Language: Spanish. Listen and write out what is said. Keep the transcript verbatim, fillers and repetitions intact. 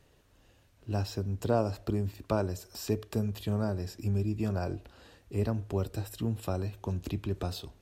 Las entradas principales septentrional y meridional eran puertas triunfales con triple paso.